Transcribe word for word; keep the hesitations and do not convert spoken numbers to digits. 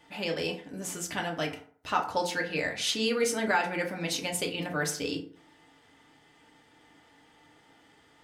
Haley, this is kind of like pop culture here. She recently graduated from Michigan State University.